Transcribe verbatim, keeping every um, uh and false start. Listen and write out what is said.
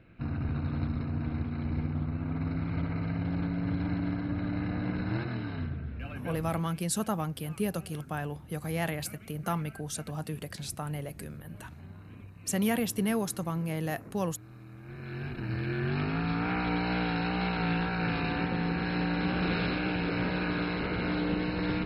Oli varmaankin sotavankien tietokilpailu, joka järjestettiin tammikuussa tuhatyhdeksänsataaneljäkymmentä. Sen järjesti neuvostovangeille puolustus...